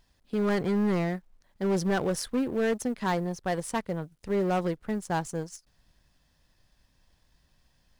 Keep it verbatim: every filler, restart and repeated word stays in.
He went in there, and was met with sweet words and kindness by the second of the three lovely princesses.